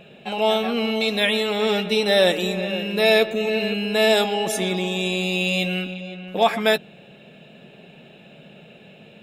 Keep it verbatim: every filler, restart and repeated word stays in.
أمرا من عندنا إنا كنا مرسلين رحمة